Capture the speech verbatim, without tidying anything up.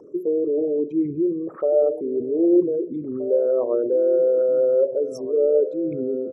فروجهم حافظون إلا على أزواجهم